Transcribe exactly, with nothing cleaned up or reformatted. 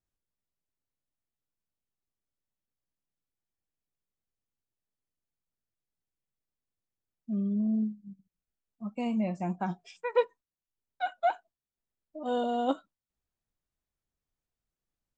嗯，OK，没有想法。呃，